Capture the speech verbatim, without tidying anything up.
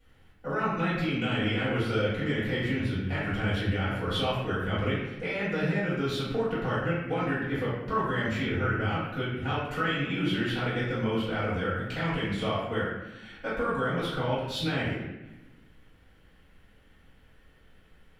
Around nineteen ninety, I was the communications and advertising guy for a software company, and the head of the support department wondered if a program she had heard about could help train users how to get the most out of their accounting software. That program was called Snagit.